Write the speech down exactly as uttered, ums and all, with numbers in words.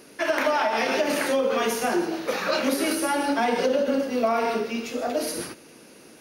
That's why I just told my son, you see son, I deliberately lied to teach you a lesson.